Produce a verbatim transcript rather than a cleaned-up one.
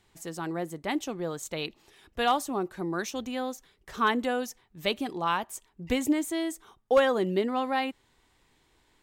on residential real estate, but also on commercial deals, condos, vacant lots, businesses, oil and mineral rights.